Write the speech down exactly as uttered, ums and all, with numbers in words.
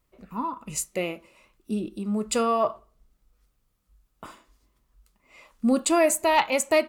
¿no? Este, y, y mucho, mucho esta, esta